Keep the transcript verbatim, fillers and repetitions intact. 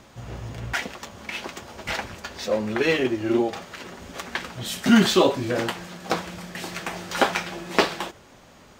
Ik zal hem leren die Rob. Een spuug zal hij zijn.